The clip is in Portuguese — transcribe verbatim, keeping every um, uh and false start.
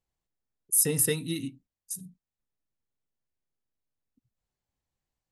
Sim, sim. E,